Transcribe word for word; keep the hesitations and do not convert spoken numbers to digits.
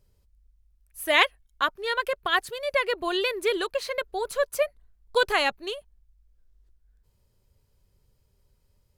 Sir, আপনি আমাকে পাঁচ মিনিট আগে বললেন যে লোকেশনে পৌঁছচ্ছেন। কোথায় আপনি?